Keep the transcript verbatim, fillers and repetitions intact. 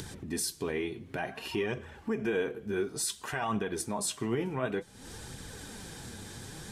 display back here with the, the crown that is not screw in, right? The